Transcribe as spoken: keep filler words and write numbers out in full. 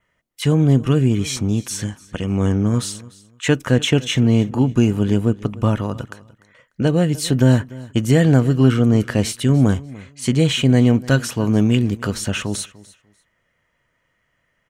Темные брови и ресницы, прямой нос, четко очерченные губы и волевой подбородок. Добавить сюда идеально выглаженные костюмы, сидящие на нем так, словно Мельников сошел с...